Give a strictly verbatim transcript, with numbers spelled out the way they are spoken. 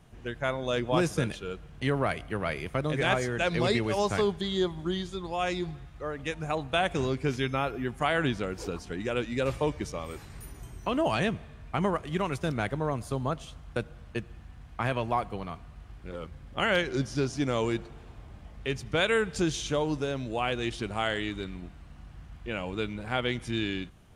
They're kind of like, watch Listen, that shit. You're right. You're right. If I don't and get hired, that it might would be a waste also of time. be a reason why you are getting held back a little because you're not. Your priorities aren't set straight. You gotta. You gotta focus on it. Oh no, I am. I'm around. You don't understand, Mac. I'm around so much that it. I have a lot going on. Yeah. All right. It's just you know it. It's better to show them why they should hire you than, you know, than having to